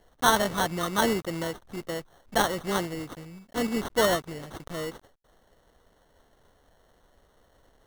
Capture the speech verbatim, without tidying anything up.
Father had more money than most people. That is one reason. And he spared me, I suppose.